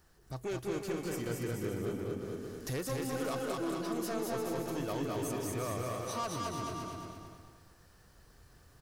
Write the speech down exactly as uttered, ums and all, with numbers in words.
박근혜 대통령께서 일하시는 대선을 앞두고 항상 어떤 것들이 나오는 나오는 가 화합입니다.